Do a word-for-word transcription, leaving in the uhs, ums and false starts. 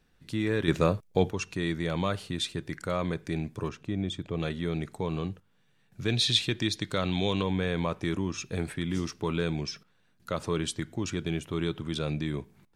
Η έρηδα, όπως και η διαμάχη σχετικά με την προσκύνηση των Αγίων Εικόνων, δεν συσχετίστηκαν μόνο με αιματηρούς εμφυλίους πολέμους, καθοριστικούς για την ιστορία του Βυζαντίου,